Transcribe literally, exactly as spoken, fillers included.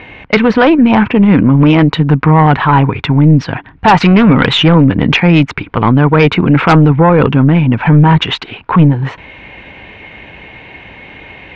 It was late in the afternoon when we entered the broad highway to Windsor, passing numerous yeomen and tradespeople on their way to and from the royal domain of Her Majesty, Queen of the...